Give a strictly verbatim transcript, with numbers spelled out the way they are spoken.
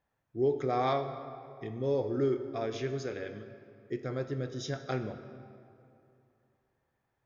Wrocław est mort le à Jérusalem est un mathématicien allemand.